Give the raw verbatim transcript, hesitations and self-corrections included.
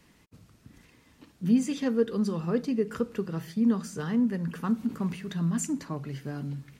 Wie sicher wird unsere heutige Kryptographie noch sein, wenn Quantencomputer massentauglich werden?